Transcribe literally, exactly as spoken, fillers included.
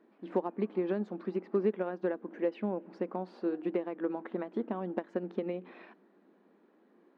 Il faut rappeler que les jeunes sont plus exposés que le reste de la population aux conséquences du dérèglement climatique. Hein. Une personne qui est née